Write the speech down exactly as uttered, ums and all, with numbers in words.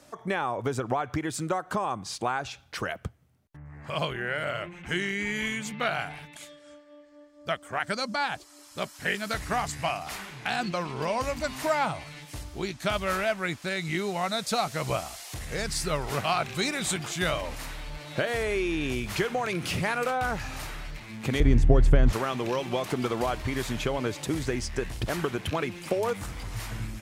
Now visit rod peterson dot com slash trip. Oh yeah, he's back. The crack of the bat, the ping of the crossbar, and the roar of the crowd. We cover everything you want to talk about. It's the Rod Peterson Show. Hey, good morning, Canada. Canadian sports fans around the world, welcome to the Rod Peterson Show on this Tuesday, September the twenty-fourth.